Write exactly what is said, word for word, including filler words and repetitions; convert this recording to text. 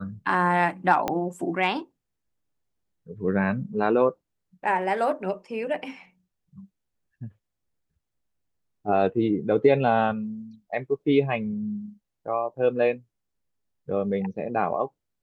À, đậu phụ rán. Đậu phụ rán, lá lốt. À, lá lốt nữa, thiếu đấy. À, thì đầu tiên là em cứ phi hành cho thơm lên, rồi mình sẽ đảo ốc.